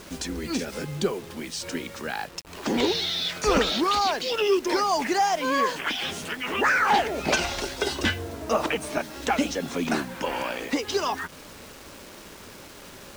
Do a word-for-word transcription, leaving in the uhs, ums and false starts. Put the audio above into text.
to each other, don't we, Street Rat? Run! Go! Get out of here! Oh, it's the dungeon hey. for you, boy. Hey, get off!